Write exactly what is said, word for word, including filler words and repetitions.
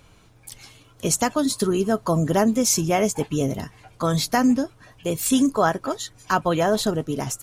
Está construido con grandes sillares de piedra, constando de cinco arcos apoyados sobre pilastras.